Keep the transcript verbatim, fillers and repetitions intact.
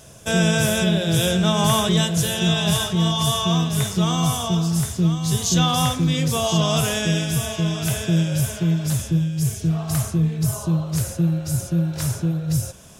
عنایت حافظاست چشام میباره